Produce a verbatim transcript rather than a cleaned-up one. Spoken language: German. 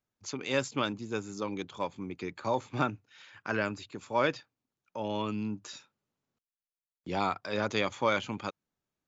zum ersten Mal in dieser Saison getroffen, Mikkel Kaufmann. Alle haben sich gefreut. Und ja, er hatte ja vorher schon ein paar